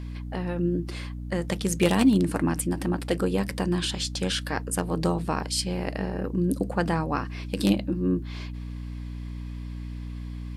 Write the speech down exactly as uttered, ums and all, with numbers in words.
um, takie zbieranie informacji na temat tego, jak ta nasza ścieżka zawodowa się um, układała, jakie um,